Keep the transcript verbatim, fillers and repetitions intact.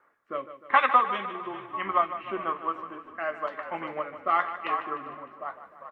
So, kind of felt bamboozled. Amazon shouldn't have listed it as like only one in stock if there was more stock.